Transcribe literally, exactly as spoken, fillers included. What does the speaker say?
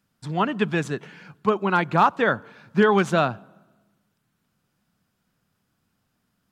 wanted to visit, but when I got there, there was a